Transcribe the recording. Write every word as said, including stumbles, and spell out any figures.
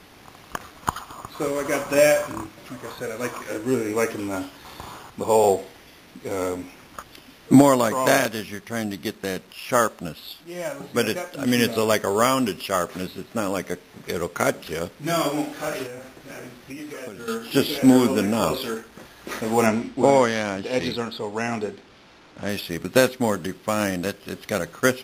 So I got that, and like I said, I like I really liking the the whole. Um, More like strong. That as you're trying to get that sharpness. Yeah. But it, I mean, it's a, like a rounded sharpness. It's not like a it'll cut you. No, it won't cut you. These guys are, it's just smooth enough. When I'm, when oh yeah, I the see. Edges aren't so rounded. I see, but that's more defined. That's it's got a crisp.